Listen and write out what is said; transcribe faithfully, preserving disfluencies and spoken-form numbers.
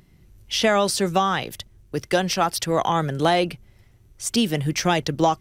Cheryl survived, with gunshots to her arm and leg. Stephen, who tried to block